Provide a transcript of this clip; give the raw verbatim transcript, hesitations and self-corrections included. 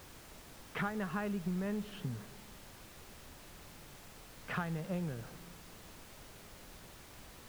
keine heiligen Menschen, keine Engel.